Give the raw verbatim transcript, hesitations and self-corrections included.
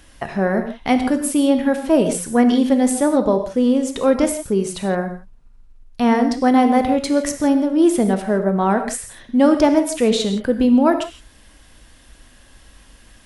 her, and could see in her face when even a syllable pleased or displeased her. And when I led her to explain the reason of her remarks, no demonstration could be more